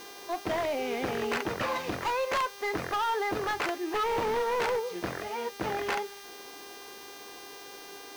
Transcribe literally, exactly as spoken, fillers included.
Ain't nothing spoiling my good mood.